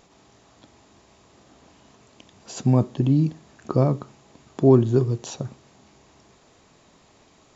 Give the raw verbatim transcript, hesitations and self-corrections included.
смотри как пользоваться